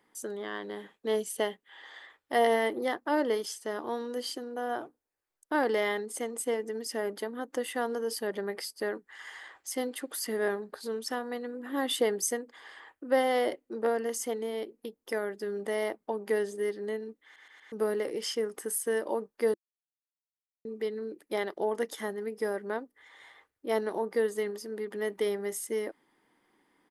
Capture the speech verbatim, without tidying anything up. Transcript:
yani. Neyse. Eee, ya, öyle işte. Onun dışında öyle yani. Seni sevdiğimi söyleyeceğim. Hatta şu anda da söylemek istiyorum. Seni çok seviyorum kuzum. Sen benim her şeyimsin ve böyle seni ilk gördüğümde o gözlerinin böyle ışıltısı, o gö benim yani orada kendimi görmem, yani o gözlerimizin birbirine değmesi,